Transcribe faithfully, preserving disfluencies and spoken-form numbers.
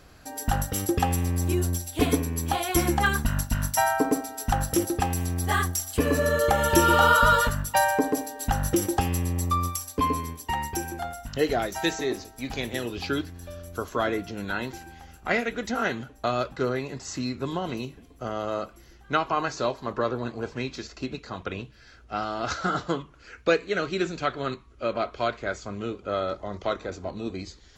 You can handle the truth. Hey guys, this is You Can't Handle the Truth for Friday, June ninth. I had a good time uh, going and see The Mummy. Uh, not by myself. My brother went with me just to keep me company. Uh, but, you know, he doesn't talk about, about podcasts on, uh, on podcasts about movies.